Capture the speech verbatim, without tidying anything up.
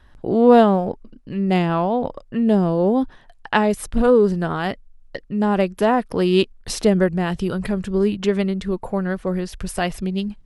Well, now, no, I suppose not. Not exactly, stammered Matthew, uncomfortably driven into a corner for his precise meaning.